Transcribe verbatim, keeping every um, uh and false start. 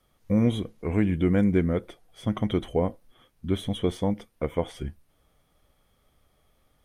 onze rue du Domaine des Mottes, cinquante-trois, deux cent soixante à Forcey